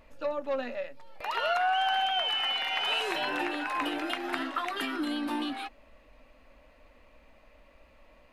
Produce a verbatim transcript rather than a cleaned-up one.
Sorboland.